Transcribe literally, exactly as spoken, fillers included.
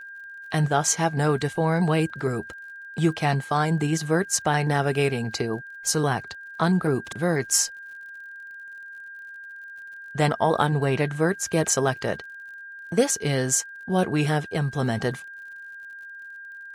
and thus have no deform weight group. You can find these verts by navigating to Select, Ungrouped Verts. Then all unweighted verts get selected. This is what we have implemented.